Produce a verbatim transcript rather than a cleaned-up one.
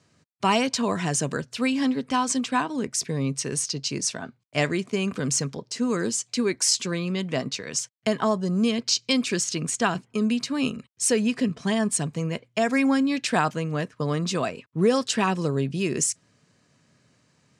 Viator has over three hundred thousand travel experiences to choose from. Everything from simple tours to extreme adventures and all the niche, interesting stuff in between. So you can plan something that everyone you're traveling with will enjoy. Real traveler reviews